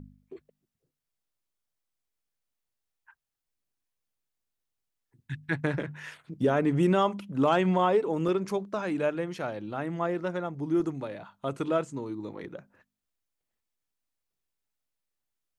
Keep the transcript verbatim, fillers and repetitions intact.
Yani Winamp, LimeWire onların çok daha ilerlemiş hali. LimeWire'da falan buluyordum bayağı. Hatırlarsın o uygulamayı da.